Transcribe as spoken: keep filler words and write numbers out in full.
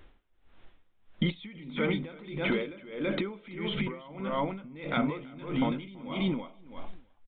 Issu d'une famille d'intellectuels, Theophilus Brown naît à Moline, en Illinois.